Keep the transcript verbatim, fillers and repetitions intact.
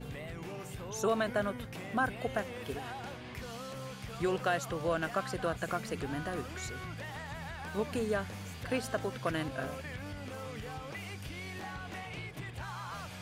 Suomentanut Markku Päkkilä. Julkaistu vuonna kaksituhattakaksikymmentäyksi. Lukija Krista Putkonen Ö.